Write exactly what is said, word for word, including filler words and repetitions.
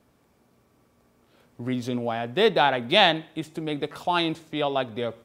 Reason why I did that, again, is to make the client feel like they're